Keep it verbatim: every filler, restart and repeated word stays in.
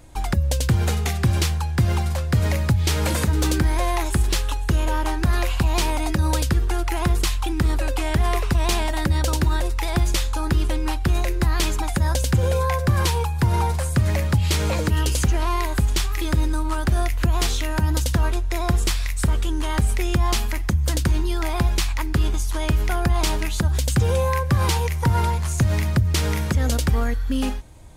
Me